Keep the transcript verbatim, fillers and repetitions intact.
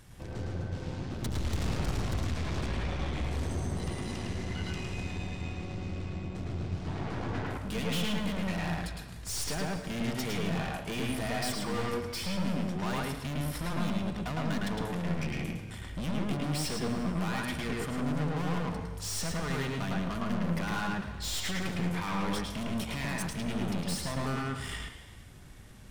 Genshin Impact. Step into a vast world teeming with life and flowing with elemental energy. You and your sibling arrived here from another world, separated by an unknown god, stripped of your powers, and cast into a deep slumber.